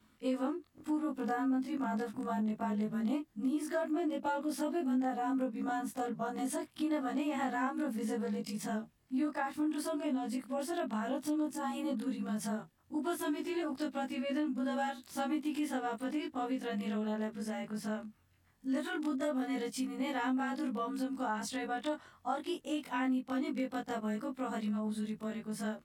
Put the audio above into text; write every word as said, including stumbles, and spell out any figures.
एवं पूर्व प्रधानमन्त्री माधव कुमार नेपालले भने निजगढमा नेपालको सबैभन्दा राम्रो विमानस्थल बन्नेछ किनभने यहाँ राम्रो भिजिबिलिटी छ। यो काठमाडौँसँगै नजिक पर्छ र भारतसँग चाहिने दूरीमा छ। उपसमितिले उक्त प्रतिवेदन बुधबार समितिकी सभापति पवित्र निरौलालाई बुझाएको छ। लिटल बुद्ध भनेर चिनिने रामबहादुर बमजमको आश्रयबाट अर्की एक आनी पनि बेपत्ता भएको प्रहरीमा उजुरी परेको छ।